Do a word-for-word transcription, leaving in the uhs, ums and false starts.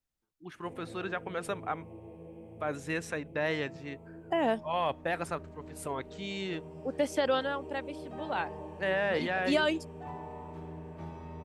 Os professores já começam a fazer essa ideia de, É, ó, pega essa profissão aqui. o terceiro ano é um pré-vestibular. É, e E, e aí. aí